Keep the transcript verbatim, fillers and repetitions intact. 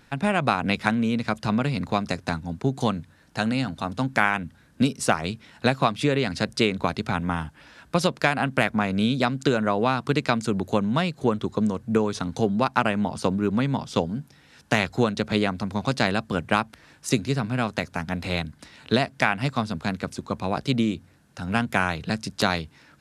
การแพร่ระบาดในครั้งนี้นะครับทำให้เราเห็นความแตกต่างของผู้คนทั้งในแง่ของความต้องการนิสัยและความเชื่อได้อย่างชัดเจนกว่าที่ผ่านมาประสบการณ์อันแปลกใหม่นี้ย้ำเตือนเราว่าพฤติกรรมส่วนบุคคลไม่ควรถูกกำหนดโดยสังคมว่าอะไรเหมาะสมหรือไม่เหมาะสมแต่ควรจะพยายามทำความเข้าใจและเปิดรับสิ่งที่ทำให้เราแตกต่างกันแทนและการให้ความสำคัญกับสุขภาวะที่ดีทั้งร่างกายและจิตใจ